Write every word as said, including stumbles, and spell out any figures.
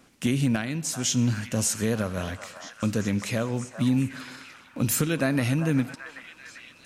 Geh hinein zwischen das Räderwerk unter dem Cherubin und fülle deine Hände mit